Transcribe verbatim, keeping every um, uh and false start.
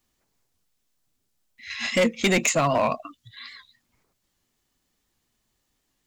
え、秀樹さんは？